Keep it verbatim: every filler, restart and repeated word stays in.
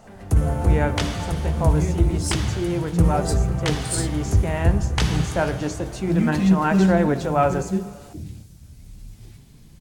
We have something called a C B C T, which allows us to take three D scans instead of just a two-dimensional X-ray, which allows us